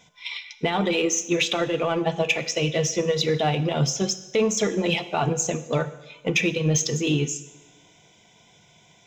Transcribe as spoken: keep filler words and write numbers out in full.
Nowadays, you're started on methotrexate as soon as you're diagnosed, so things certainly have gotten simpler in treating this disease.